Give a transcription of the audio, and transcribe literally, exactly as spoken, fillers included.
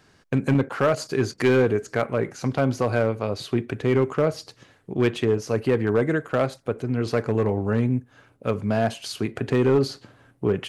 And, and the crust is good. It's got like, sometimes they'll have a sweet potato crust, which is like you have your regular crust, but then there's like a little ring of mashed sweet potatoes, which